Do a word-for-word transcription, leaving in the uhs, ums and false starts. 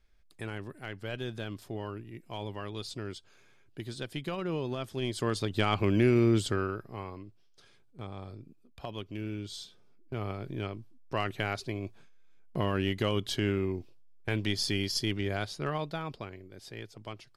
and I, I vetted them for all of our listeners, because if you go to a left-leaning source like Yahoo News or um, uh, public news, uh, you know, broadcasting, or you go to N B C, C B S, they're all downplaying. They say it's a bunch of